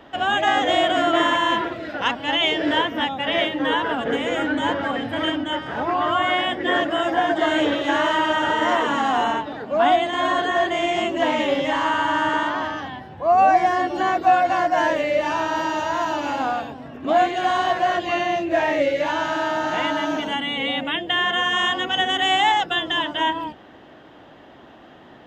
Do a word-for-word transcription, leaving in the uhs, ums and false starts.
ಅಕ್ಕರೆಯಿಂದ ಸಕ್ಕರೆಯಿಂದ ಭವತೆಯಿಂದ ಪೊಲೀಸರಿಂದ ಓಯನ್ನ ಕೊಡದಯ್ಯ ಮೈಲಾರನೇ ಗಯ್ಯ ಓಯನ್ನ ಕೊಡದಯ್ಯ ಮೈಲಾರನೇ ಗಯ್ಯ ನಂಬಿದರೆ ಭಂಡಾರ ನಮಲದರೆ ಭಂಡಾರ